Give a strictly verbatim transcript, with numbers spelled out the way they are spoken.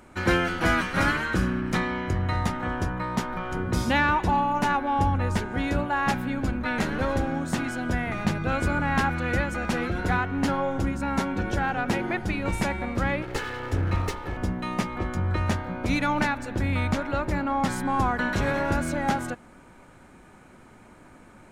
Now all I want is a real life human being knows he's a man who doesn't have to hesitate. Got no reason to try to make me feel second rate. He don't have to be good looking or smart, he just has to